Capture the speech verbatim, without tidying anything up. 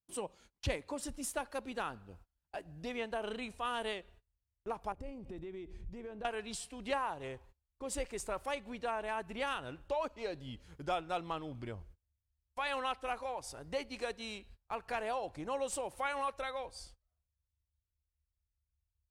so, cioè, cosa ti sta capitando? Eh, devi andare a rifare la patente, devi, devi andare a ristudiare. Cos'è che sta? Fai guidare Adriana, togliti dal, dal manubrio. Fai un'altra cosa, dedicati al karaoke, non lo so, fai un'altra cosa.